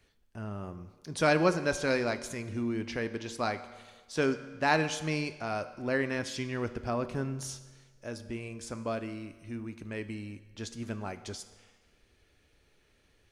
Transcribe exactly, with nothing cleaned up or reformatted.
Um, and so I wasn't necessarily like seeing who we would trade, but just like, so that interests me. Uh, Larry Nance Junior with the Pelicans as being somebody who we could maybe just even like just